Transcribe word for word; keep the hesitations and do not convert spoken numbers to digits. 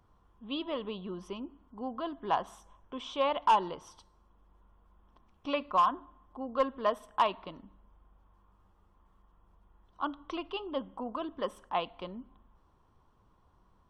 We will be using Google Plus to share our list. Click on Google Plus icon. On clicking the Google Plus icon,